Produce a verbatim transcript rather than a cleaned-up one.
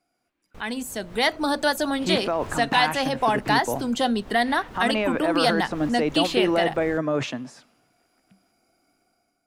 आणि सगळ्यात महत्त्वाचं म्हणजे सकाळचं हे पॉडकास्ट तुमच्या मित्रांना आणि कुटुंबियांना नक्की शेअर करा.